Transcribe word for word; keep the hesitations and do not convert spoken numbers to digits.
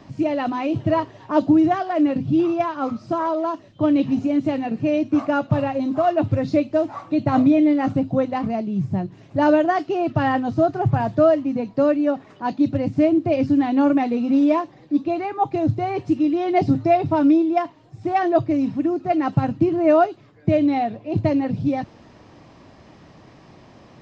a la maestra a cuidar la energía, a usarla con eficiencia energética para en todos los proyectos que también en las escuelas realizan. La verdad que para nosotros, para todo el directorio aquí presente, es una enorme alegría y queremos que ustedes, chiquilines, ustedes, familia, sean los que disfruten a partir de hoy tener esta energía.